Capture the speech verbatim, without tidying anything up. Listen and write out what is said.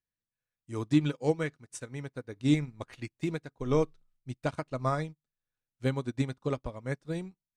יורדים לעומק, מצלמים את הדגים, מקליטים את הקולות מתחת למים, ומודדים את כל הפרמטרים,